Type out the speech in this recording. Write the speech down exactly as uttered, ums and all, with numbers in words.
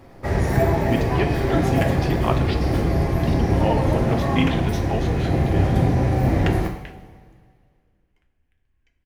Mit ihr führen sie ein Theaterstück, die im Raum von Los Angeles aufgeführt werden.